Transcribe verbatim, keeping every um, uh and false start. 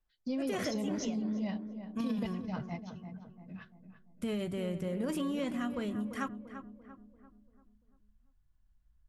因为有些流行音乐听一遍就不想再听，对吧？对对对，流行音乐它会它它